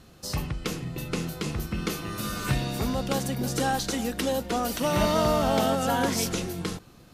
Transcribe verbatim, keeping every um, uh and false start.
From a plastic mustache to your clip-on clothes, I hate you.